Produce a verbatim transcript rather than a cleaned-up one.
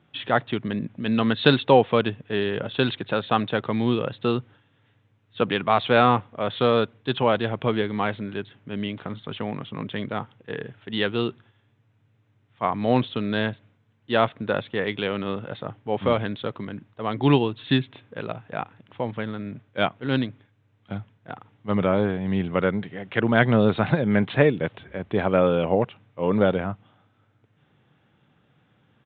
aktivt, men, men når man selv står for det, øh, og selv skal tage sig sammen til at komme ud og afsted, så bliver det bare sværere, og så, det tror jeg, det har påvirket mig sådan lidt med min koncentration og sådan nogle ting der, øh, fordi jeg ved, fra morgenstunden af, i aften, der skal jeg ikke lave noget, altså, hvor mm. førhen, så kunne man, der var en gulerod til sidst, eller ja, en form for en eller anden ja. belønning. Ja. Ja. Hvad med dig, Emil? Hvordan, kan du mærke noget altså, mentalt, at, at det har været hårdt at undvære det her?